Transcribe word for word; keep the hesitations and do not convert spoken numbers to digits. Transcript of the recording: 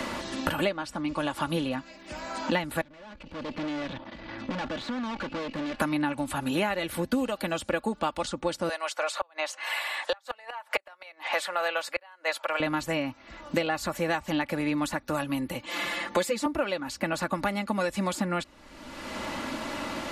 problemas también con la familia, la enfermedad que puede tener una persona o que puede tener también algún familiar, el futuro que nos preocupa, por supuesto, de nuestros jóvenes, la soledad, que también es uno de los grandes problemas de, de la sociedad en la que vivimos actualmente. Pues sí, son problemas que nos acompañan, como decimos, en nuestro